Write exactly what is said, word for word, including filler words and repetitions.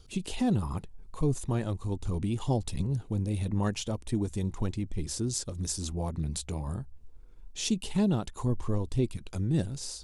She cannot, quoth my uncle Toby, halting, when they had marched up to within twenty paces of Missus Wadman's door, she cannot, corporal, take it amiss,